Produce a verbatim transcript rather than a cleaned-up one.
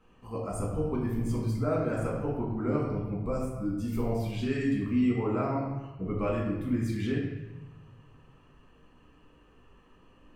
à sa propre définition du slam et à sa propre couleur. Donc on passe de différents sujets, du rire aux larmes, on peut parler de tous les sujets.